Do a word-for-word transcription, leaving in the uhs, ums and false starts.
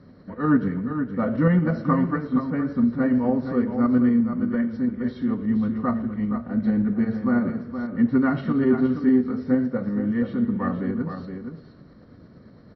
urging that during this conference we spend some time also examining the vexing issue of human trafficking and gender-based violence. International agencies assess that in relation to Barbados,